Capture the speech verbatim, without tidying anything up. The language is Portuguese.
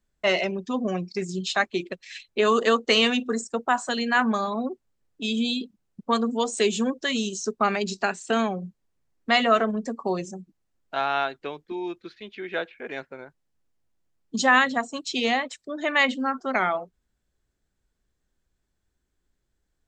É, é muito ruim, crise de enxaqueca. Eu, eu tenho, e por isso que eu passo ali na mão. E quando você junta isso com a meditação, melhora muita coisa. Ah, então tu, tu sentiu já a diferença, né? Já, já senti, é tipo um remédio natural.